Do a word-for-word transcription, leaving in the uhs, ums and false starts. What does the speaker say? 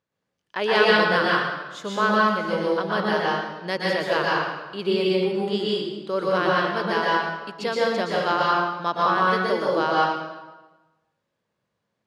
ꯑꯌꯥꯝꯕꯅ ꯁꯨꯃꯥꯡ ꯍꯦꯂꯣꯡ ꯑꯃꯗ ꯅꯠꯇ꯭ꯔꯒ ꯏꯔꯦꯟꯄꯨꯡꯒꯤ ꯇꯣꯔꯕꯥꯟ ꯑꯃꯗ ꯏꯆꯝ ꯆꯝꯕ ꯃꯄꯥꯟꯗ ꯇꯧꯕ